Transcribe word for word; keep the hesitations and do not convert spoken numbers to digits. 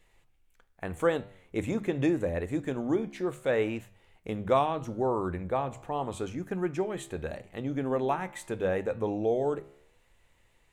And friend, if you can do that, if you can root your faith in God's Word and God's promises, you can rejoice today and you can relax today that the Lord